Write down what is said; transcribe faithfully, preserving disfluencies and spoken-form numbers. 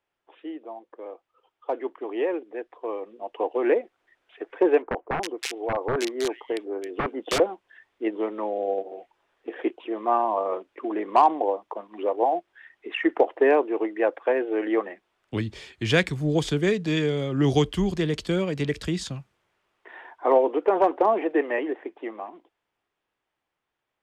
Merci donc euh, Radio Pluriel d'être euh, notre relais. C'est très important de pouvoir relayer auprès des auditeurs et de nos, effectivement, euh, tous les membres que nous avons et supporters du rugby à treize lyonnais. Oui. Jacques, vous recevez des, euh, le retour des lecteurs et des lectrices ? Alors, de temps en temps, j'ai des mails, effectivement,